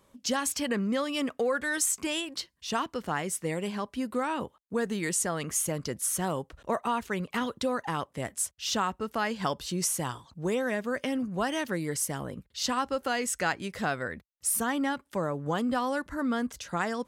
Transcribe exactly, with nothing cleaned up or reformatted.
Just hit a million orders stage? Shopify's there to help you grow. Whether you're selling scented soap or offering outdoor outfits, Shopify helps you sell. Wherever and whatever you're selling, Shopify's got you covered. Sign up for a one dollar per month trial